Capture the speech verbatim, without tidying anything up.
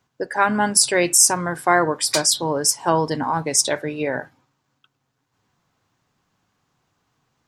The Canman Straits Summer Fireworks Festival is held in August every year.